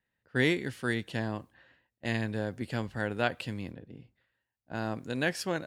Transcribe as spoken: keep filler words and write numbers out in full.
create your free account and uh, become part of that community. Um, the next one